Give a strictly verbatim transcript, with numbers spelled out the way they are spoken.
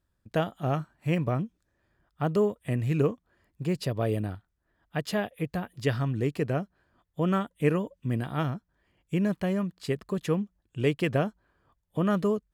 ᱛᱟᱜᱼᱟ ᱦᱮᱸ ᱵᱟᱝ, ᱟᱫᱚ ᱮᱱᱦᱤᱞᱳᱜ ᱜᱮ ᱪᱟᱵᱟᱭᱮᱱᱟ᱾ ᱟᱪᱪᱷᱟ ᱮᱴᱟᱜ ᱡᱟᱦᱟᱸᱢ ᱞᱟᱹᱭ ᱠᱮᱫᱟ ᱚᱱᱟ ᱮᱨᱚᱜ ᱢᱮᱱᱟᱜᱼᱟ, ᱤᱱᱟᱹ ᱛᱟᱭᱚᱢ ᱪᱮᱫ ᱠᱚᱪᱚᱢ ᱞᱟᱹᱭ ᱠᱮᱫᱟ ᱚᱱᱟᱫᱚ